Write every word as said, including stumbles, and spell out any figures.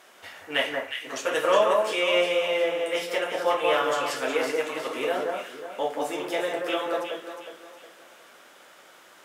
Ναι, είκοσι πέντε ευρώ και έχει και ένα κουπόνι η Amazon της Γαλλίας, γιατί αυτό και το πήρα, όπου δίνει και ένα επιπλέον